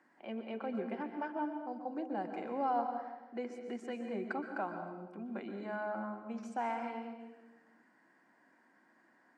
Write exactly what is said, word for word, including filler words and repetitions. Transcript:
Em em có nhiều cái thắc mắc lắm, không không biết là, kiểu, ơ, đi đi sinh thì có cần chuẩn bị, ờ, visa hay